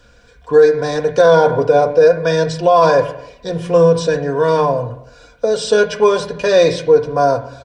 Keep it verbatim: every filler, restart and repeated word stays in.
Great man of God, without that man's life influencing your own. Uh, such was the case with my